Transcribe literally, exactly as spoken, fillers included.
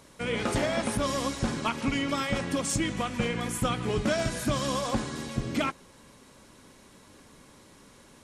Je tijesno, a klima je to šipa, nemam staklo desno.